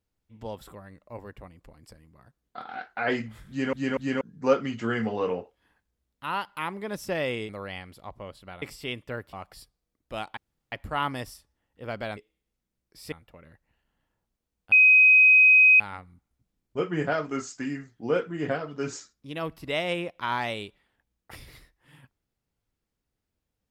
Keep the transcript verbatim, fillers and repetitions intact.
of scoring over twenty points anymore. I, I, you know, you know, you know. Let me dream a little. I, I'm gonna say the Rams. I'll post about it. Exchange thirty bucks, but I, I promise if I bet on, on Twitter. Um, let me have this, Steve. Let me have this. You know, today I.